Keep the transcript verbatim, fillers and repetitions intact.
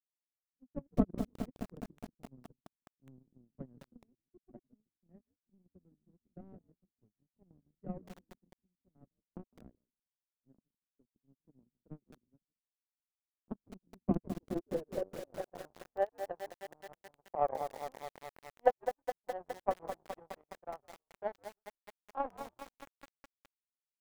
Então, em banhas frias, né? Limitadores de velocidade, essas coisas. Os comandos de áudio são sempre posicionados atrás, né? Então, ficam os comandos traseiros, né? O cinto de fato é